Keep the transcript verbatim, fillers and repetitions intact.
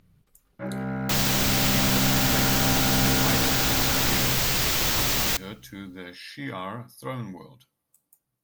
To the Shi'ar throne world.